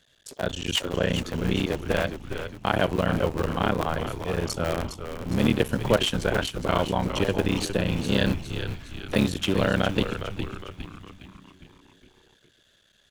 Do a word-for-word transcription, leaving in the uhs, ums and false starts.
as you're just relating to me, that I have learned over my life is uh, many different questions asked about longevity, staying in, things that you learn. I think